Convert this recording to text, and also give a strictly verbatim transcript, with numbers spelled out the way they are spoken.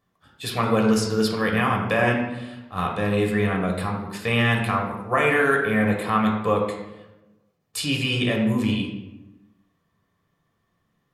Just want to go ahead and listen to this one right now. I'm Ben, uh, Ben Avery, and I'm a comic book fan, comic book writer, and a comic book T V and movie